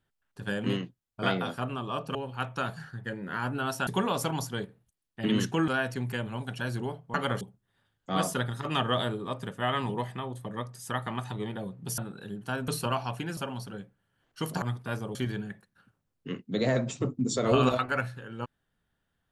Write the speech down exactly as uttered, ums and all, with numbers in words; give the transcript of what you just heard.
انت فاهمني؟ امم. فلا ايوه. اخدنا القطر، هو حتى كان قعدنا مثلا كله اثار مصريه، يعني مش امم. كله قاعد يوم كامل، هو ما كانش عايز يروح وحجر. بس اه. لكن خدنا الر- القطر فعلا ورحنا واتفرجت، الصراحه كان متحف جميل قوي. بس البتاع ده الصراحه في ناس اثار مصريه، شفت، انا كنت عايز اروح أشيد هناك. مم. بجد ده اه شرهوده. حجر،